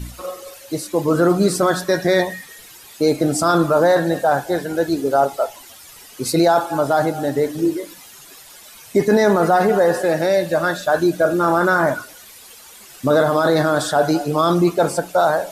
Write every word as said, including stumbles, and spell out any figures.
इसको बुजुर्गी समझते थे कि एक इंसान बग़ैर निकाह के ज़िंदगी गुजारता था। इसलिए आप मज़ाहिब में देख लीजिए, कितने मज़ाहिब ऐसे हैं जहाँ शादी करना मना है, मगर हमारे यहाँ शादी इमाम भी कर सकता है,